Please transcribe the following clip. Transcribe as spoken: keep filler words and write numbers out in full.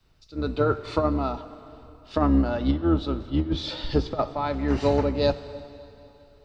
In the dirt from uh, from uh, years of use. It's about five years old, I guess.